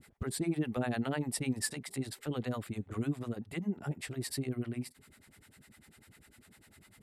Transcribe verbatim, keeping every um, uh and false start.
preceded by a nineteen sixties Philadelphia groover that didn't actually see a release.